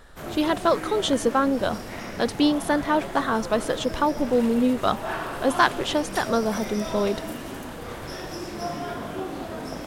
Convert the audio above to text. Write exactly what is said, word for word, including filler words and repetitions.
She had felt conscious of anger at being sent out of the house by such a palpable manoeuvre as that which her stepmother had employed.